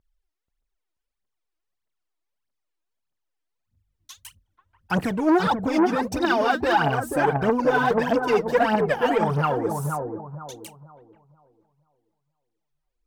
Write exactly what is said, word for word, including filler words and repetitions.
A Kaduna akwai gidan tunawa da Sardauna da ake kira da Arewa House.